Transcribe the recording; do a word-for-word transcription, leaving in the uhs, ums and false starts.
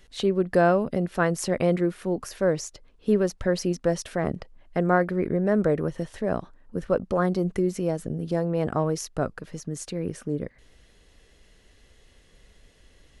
She would go and find Sir Andrew Ffoulkes first. He was Percy's best friend, and Marguerite remembered with a thrill with what blind enthusiasm the young man always spoke of his mysterious leader.